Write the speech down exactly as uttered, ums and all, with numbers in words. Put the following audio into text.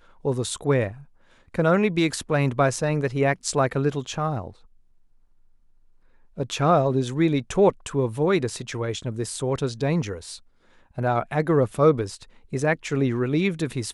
or the square, can only be explained by saying that he acts like a little child. A child is really taught to avoid a situation of this sort as dangerous, and our agoraphobist is actually relieved of his